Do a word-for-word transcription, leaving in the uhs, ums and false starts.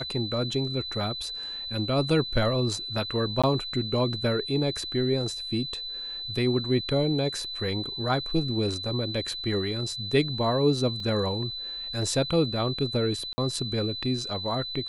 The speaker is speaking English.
in dodging the traps and other perils that were bound to dog their inexperienced feet, they would return next spring, ripe with wisdom and experience, dig burrows of their own, and settle down to the responsibilities of Arctic